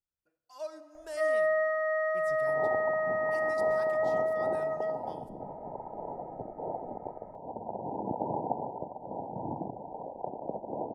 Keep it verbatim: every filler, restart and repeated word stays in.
Oh man! It's a game changer. In this package, you'll find their lawnmower.